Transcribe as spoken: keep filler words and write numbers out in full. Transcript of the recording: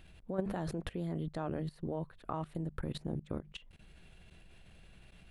one thousand three hundred dollars walked off in the person of George.